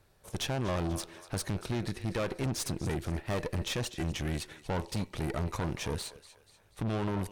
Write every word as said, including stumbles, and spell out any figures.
The Channel Islands has concluded he died instantly from head and chest injuries while deeply unconscious. For more on all of